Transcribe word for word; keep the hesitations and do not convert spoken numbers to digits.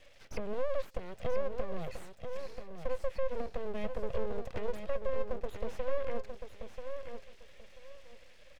Zolang de staat is wat dan is. Soms is het dan wet om iemand aan te spreken op een speciale